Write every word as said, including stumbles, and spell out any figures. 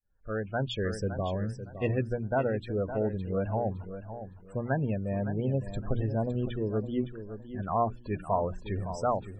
Peradventure, said Balin, it had been better to have holden you at home. For many a man leaneth to put his enemy to a rebuke, and oft did falleth to himself.